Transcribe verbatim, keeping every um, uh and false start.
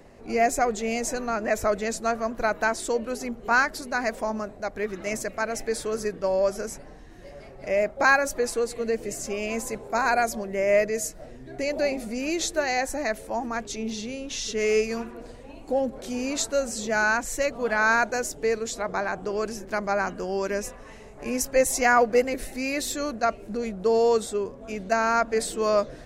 E essa audiência, nessa audiência nós vamos tratar sobre os impactos da reforma da Previdência para as pessoas idosas, é, para as pessoas com deficiência, para as mulheres, tendo em vista essa reforma atingir em cheio conquistas já asseguradas pelos trabalhadores e trabalhadoras, em especial o benefício da, do idoso e da pessoa